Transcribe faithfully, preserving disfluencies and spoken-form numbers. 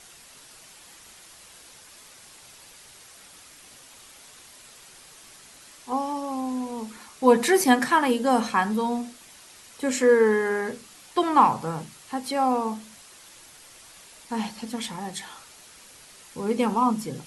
哦，我之前看了一个韩综，就是动脑的，它叫，哎，它叫啥来着？我有点忘记了。